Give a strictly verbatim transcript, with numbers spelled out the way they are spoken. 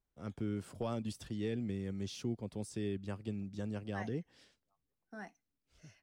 un peu froid, industriel, mais, mais chaud quand on sait bien, bien y regarder. Ouais. ouais.